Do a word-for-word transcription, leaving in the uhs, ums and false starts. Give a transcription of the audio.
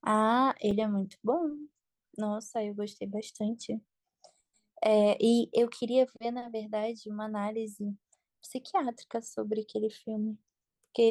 Ah, ele é muito bom. Nossa, eu gostei bastante. É, e eu queria ver, na verdade, uma análise psiquiátrica sobre aquele filme.